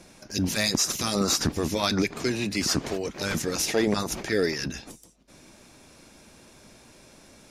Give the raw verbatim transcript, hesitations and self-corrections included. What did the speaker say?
advanced funds to provide liquidity support over a three-month period.